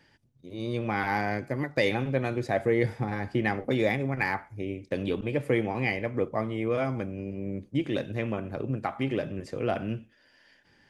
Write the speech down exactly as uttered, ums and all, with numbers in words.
Nhưng mà cái mắc tiền lắm cho nên tôi xài free. Mà khi nào mà có dự án tôi mới nạp, thì tận dụng mấy cái free mỗi ngày nó được bao nhiêu á, mình viết lệnh theo mình thử, mình tập viết lệnh, mình sửa lệnh.